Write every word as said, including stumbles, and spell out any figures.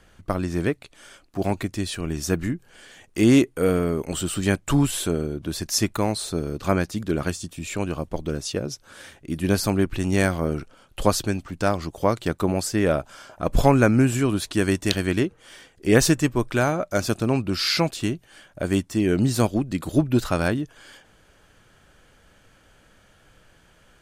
par les évêques pour enquêter sur les abus. Et euh, on se souvient tous euh, de cette séquence euh, dramatique de la restitution du rapport de la C I A Z et d'une assemblée plénière euh, trois semaines plus tard, je crois, qui a commencé à, à prendre la mesure de ce qui avait été révélé. Et à cette époque-là, un certain nombre de chantiers avaient été euh, mis en route, des groupes de travail.